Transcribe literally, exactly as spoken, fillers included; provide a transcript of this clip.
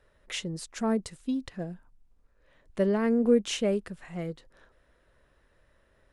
actions tried to feed her. The languid shake of head